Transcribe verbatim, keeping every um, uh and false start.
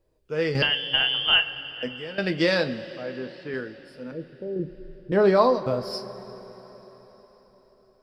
They have again and again by this series, and I suppose nearly all of us